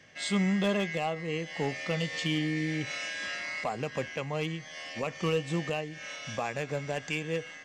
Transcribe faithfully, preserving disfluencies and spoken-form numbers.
सुंदर गावे कोकणची, पालपट्टमई वाटुळ जुगाई, बाणगंगा तीर